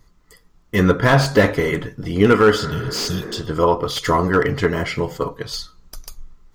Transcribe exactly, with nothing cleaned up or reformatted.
In the past decade, the university has sought to develop a stronger international focus.